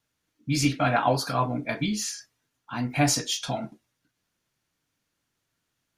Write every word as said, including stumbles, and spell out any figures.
Wie sich bei der Ausgrabung erwies, ein Passage-Ton.